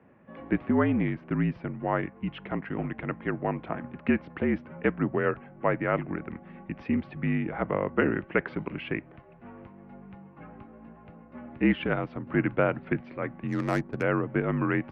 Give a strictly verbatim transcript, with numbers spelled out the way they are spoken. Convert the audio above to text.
Lithuania is the reason why each country only can appear one time. It gets placed everywhere by the algorithm. It seems to be have a very flexible shape. Asia has some pretty bad fits like the United Arab Emirates,